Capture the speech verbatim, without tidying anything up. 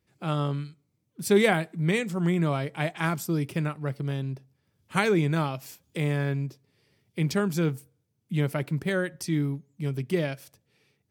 Um, so yeah, Man from Reno, I, I absolutely cannot recommend highly enough. And in terms of, you know, if I compare it to, you know, The Gift,